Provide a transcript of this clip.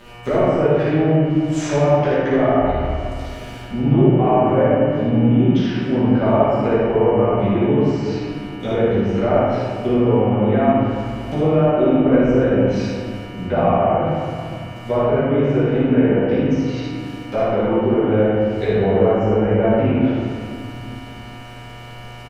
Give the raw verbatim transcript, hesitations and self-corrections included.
Fraza foarte clară. Nu avem nici un caz de coronavirus înregistrat în România până în prezent. Dar va trebui să fim pregătiți dacă lucrurile evoluează negativ.